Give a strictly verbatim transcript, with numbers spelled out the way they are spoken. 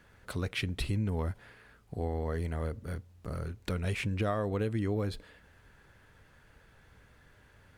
collection tin or, or you know, a, a, a donation jar or whatever. You always